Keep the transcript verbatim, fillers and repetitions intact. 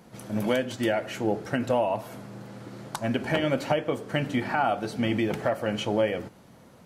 and wedge the actual print off. And depending on the type of print you have, this may be the preferential way of